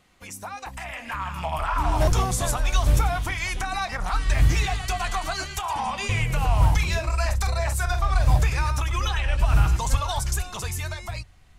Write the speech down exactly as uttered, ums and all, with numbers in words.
Enamorado con sus amigos Fefita la Grande y el Tonaco del Torito. Viernes trece de febrero, Teatro United para dos uno dos, cinco seis siete, veinte.